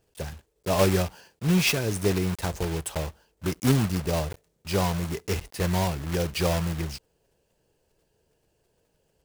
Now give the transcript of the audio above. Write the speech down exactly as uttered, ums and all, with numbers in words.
و آیا میشه از دل این تفاوت‌ها به این دیدار جامعه احتمال یا جامعه